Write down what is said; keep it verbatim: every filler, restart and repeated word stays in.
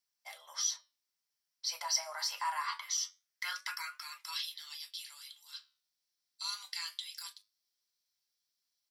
Ellus. Sitä seurasi ärähdys, telttakankaan kahinaa ja kiroilua. Aamu kääntyi kat...